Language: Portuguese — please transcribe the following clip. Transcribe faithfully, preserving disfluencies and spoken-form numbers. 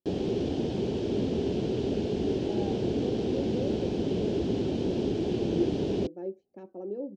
Vai ficar, falar: "Meu